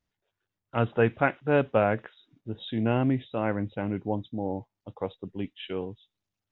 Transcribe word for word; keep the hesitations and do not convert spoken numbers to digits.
As they packed their bags, the tsunami siren sounded once more across the bleak shores.